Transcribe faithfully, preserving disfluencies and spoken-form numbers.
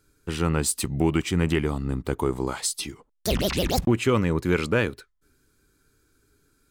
Жадность, будучи наделенным такой властью. Ученые утверждают,